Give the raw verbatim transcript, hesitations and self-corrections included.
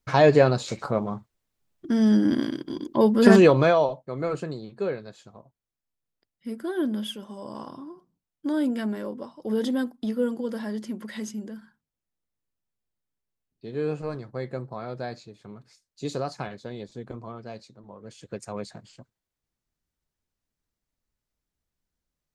还有这样的时刻吗？嗯，我不太就是有没有有没有是你一个人的时候？一个人的时候啊，那应该没有吧？我在这边一个人过得还是挺不开心的。也就是说，你会跟朋友在一起，什么？即使它产生，也是跟朋友在一起的某个时刻才会产生。